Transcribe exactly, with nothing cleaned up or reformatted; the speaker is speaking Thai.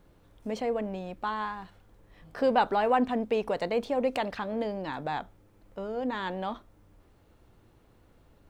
ไม่ใช่วันนี้ป้าคือแบบร้อยวันพันปีกว่าจะได้เที่ยวด้วยกันครั้งหนึ่งอ่ะแบบเออนานเนาะ